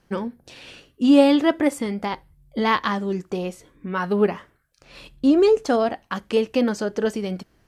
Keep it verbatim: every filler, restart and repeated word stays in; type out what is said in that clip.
¿no? Y él representa la adultez madura. Y Melchor, aquel que nosotros identificamos